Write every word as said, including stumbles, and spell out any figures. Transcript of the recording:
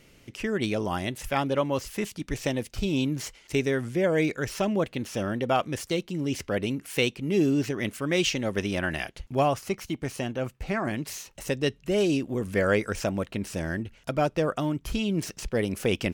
Security Alliance found that almost fifty percent of teens say they're very or somewhat concerned about mistakenly spreading fake news or information over the internet, while sixty percent of parents said that they were very or somewhat concerned about their own teens spreading fake information.